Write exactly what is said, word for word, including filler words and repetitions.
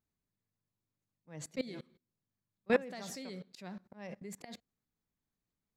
Ouais, c'était payé. Ouais, un ouais, stage payé, tu vois. Ouais. Des stages